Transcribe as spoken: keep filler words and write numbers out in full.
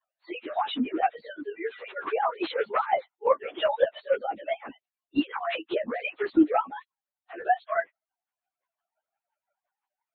so you can watch new episodes of your favorite reality shows live or binge old episodes on demand. Either way, get ready for some drama. And the best part,